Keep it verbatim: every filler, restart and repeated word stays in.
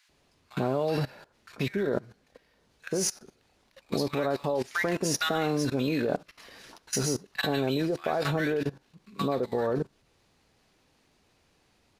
my old computer. This was what I called Frankenstein's Amiga. This is an Amiga five hundred motherboard.